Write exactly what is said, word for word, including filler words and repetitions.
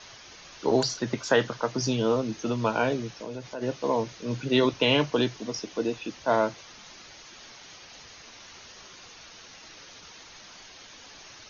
Ou você tem que sair para ficar cozinhando e tudo mais, então já estaria pronto. Não perderia o tempo ali para você poder ficar.